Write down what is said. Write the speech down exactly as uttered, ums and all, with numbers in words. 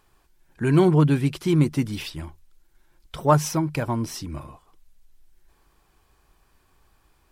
Le nombre de victimes est édifiant. trois cent quarante-six morts.